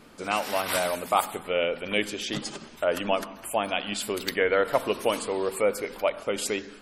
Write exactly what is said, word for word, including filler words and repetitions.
There's an outline there on the back of the, the notice sheet. Uh, you might find that useful as we go. There are a couple of points where we'll refer to it quite closely.